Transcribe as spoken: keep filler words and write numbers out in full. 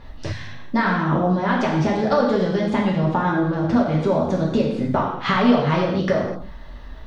那我们要讲一下，就是二九九跟三九九方案，我们有特别做这个电子报，还有还有一个